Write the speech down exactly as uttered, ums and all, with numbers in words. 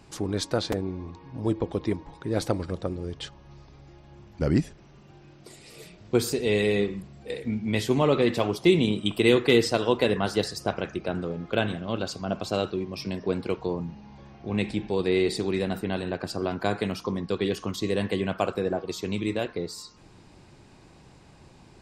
funestas en muy poco tiempo, que ya estamos notando, de hecho. ¿David? Pues eh, me sumo a lo que ha dicho Agustín y, y creo que es algo que además ya se está practicando en Ucrania, ¿no? La semana pasada tuvimos un encuentro con un equipo de seguridad nacional en la Casa Blanca que nos comentó que ellos consideran que hay una parte de la agresión híbrida que es